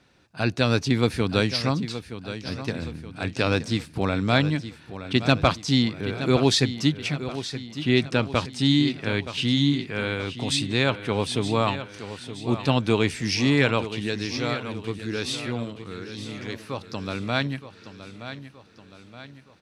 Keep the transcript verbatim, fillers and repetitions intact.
Alternative für Deutschland, Alternative pour l'Allemagne, qui est un parti euh, eurosceptique, qui est un parti euh, qui euh, considère que recevoir autant de réfugiés, alors qu'il y a déjà une population euh, immigrée forte en Allemagne,